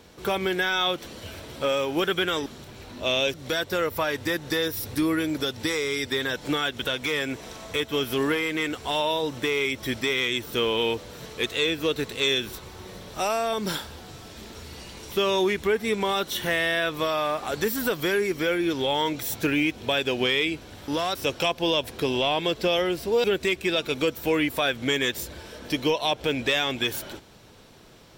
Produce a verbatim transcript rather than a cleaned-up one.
Coming out uh, would have been a uh, better if I did this during the day than at night. But again, it was raining all day today, so it is what it is. Um, so we pretty much have, uh, this is a very, very long street, by the way. Lots, a couple of kilometers. Well, it's going to take you like a good forty-five minutes to go up and down this.